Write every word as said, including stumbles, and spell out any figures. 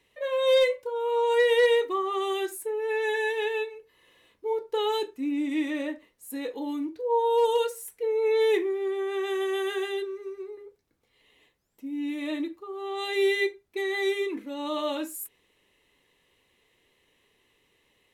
Ei taivaaseen, mutta tie se on tuskien. Tien kaikkein ras